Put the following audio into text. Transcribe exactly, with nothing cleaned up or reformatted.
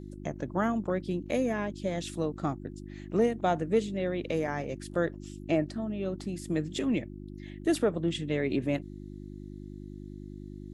at the groundbreaking A I Cash Flow Conference, led by the visionary A I expert Antonio T. Smith Junior This revolutionary event